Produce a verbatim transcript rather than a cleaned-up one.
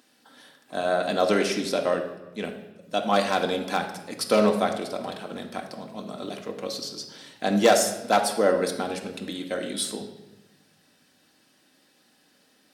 uh, and other issues that are, you know, that might have an impact, external factors that might have an impact on, on the electoral processes. And yes, that's where risk management can be very useful.